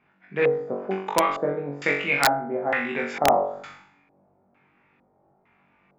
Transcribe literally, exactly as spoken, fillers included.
There's a food court selling sekihan behind Eden's house.